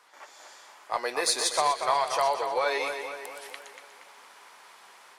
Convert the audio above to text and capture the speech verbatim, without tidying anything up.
I mean, this is top notch all the way.